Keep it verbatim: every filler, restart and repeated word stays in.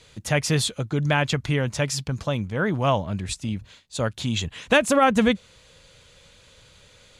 Texas, a good matchup here, and Texas has been playing very well under Steve Sarkisian. That's the route to victory.